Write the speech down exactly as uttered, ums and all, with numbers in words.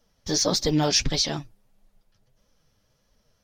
es aus dem Lautsprecher.